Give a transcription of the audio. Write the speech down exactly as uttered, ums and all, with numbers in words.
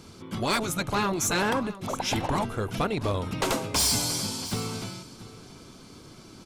Why was the clown sad? She broke her funny bone.